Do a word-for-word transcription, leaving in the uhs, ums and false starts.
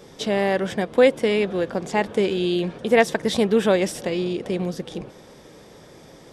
Różne płyty, były koncerty i, i teraz faktycznie dużo jest tej, tej muzyki.